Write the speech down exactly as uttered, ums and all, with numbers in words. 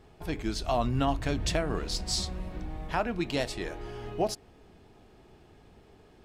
Traffickers are narco-terrorists. How did we get here? What's